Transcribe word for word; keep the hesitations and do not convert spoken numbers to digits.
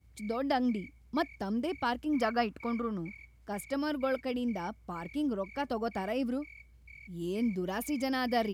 ಇಷ್ಟ್ ದೊಡ್ಡ್ ಅಂಗ್ಡಿ ಮತ್ ತಮ್ದೇ ಪಾರ್ಕಿಂಗ್ ಜಾಗಾ ಇಟ್ಕೊಂಡ್ರುನೂ ಕಸ್ಟಮರ್‌ಗೊಳ್ ಕಡಿಂದ ಪಾರ್ಕಿಂಗ್ ರೊಕ್ಕಾ ತೊಗೋತಾರ ಇವ್ರು? ಏನ್ ದುರಾಸಿ ಜನ ಅದಾರ್ರೀ!